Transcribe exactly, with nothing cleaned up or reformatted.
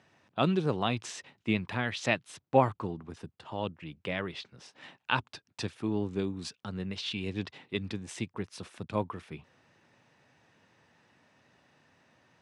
Under the lights, the entire set sparkled with a tawdry garishness, apt to fool those uninitiated into the secrets of photography.